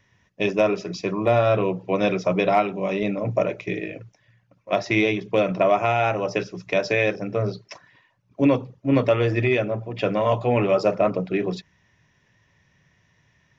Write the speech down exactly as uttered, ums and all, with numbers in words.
es darles el celular o ponerles a ver algo ahí, ¿no? Para que así ellos puedan trabajar o hacer sus quehaceres. Entonces, uno, uno tal vez diría, no, pucha, no, ¿cómo le vas a dar tanto a tu hijo?